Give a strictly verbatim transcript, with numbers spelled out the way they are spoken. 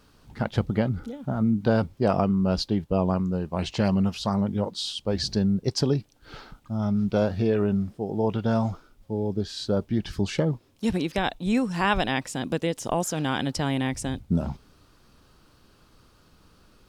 catch up again. Yeah. And uh, yeah, I'm uh, Steve Bell. I'm the Vice Chairman of Silent Yachts based in Italy and uh, here in Fort Lauderdale for this uh, beautiful show. Yeah, but you've got, you have an accent, but it's also not an Italian accent. No.